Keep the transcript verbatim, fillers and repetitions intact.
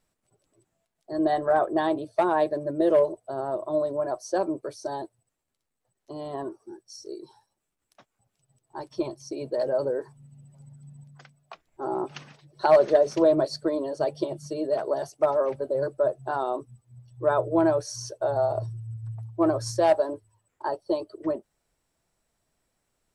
And then Route ninety-five in the middle uh, only went up seven percent. And let's see, I can't see that other, uh, apologize, the way my screen is, I can't see that last bar over there, but um, Route one oh seven, I think, went